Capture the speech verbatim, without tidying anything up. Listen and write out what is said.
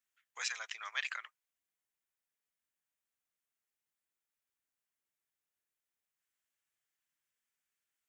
pues en Latinoamérica, ¿no?